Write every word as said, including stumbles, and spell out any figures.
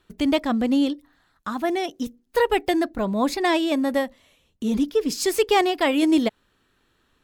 ത്തിന്റെ കമ്പനിയിൽ അവന് ഇത്ര പെട്ടെന്ന് പ്രൊമോഷനായി എന്നത് എനിക്ക് വിശ്വസിക്കാനേ കഴിയുന്നില്ല.